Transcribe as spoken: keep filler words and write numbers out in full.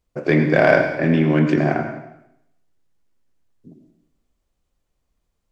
a thing that anyone can have.